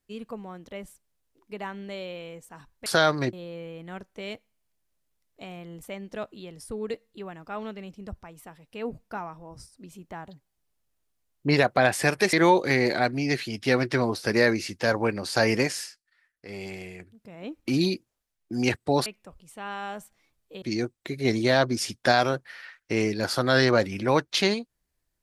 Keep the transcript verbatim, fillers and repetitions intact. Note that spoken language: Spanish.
ir como en tres grandes aspectos, o sea, me... eh, norte, el centro y el sur, y bueno, cada uno tiene distintos paisajes. ¿Qué buscabas vos visitar? Mira, para serte sincero, eh, a mí definitivamente me gustaría visitar Buenos Aires, eh, Ok. y mi esposa Aspectos, quizás. eh, pidió que quería visitar eh, la zona de Bariloche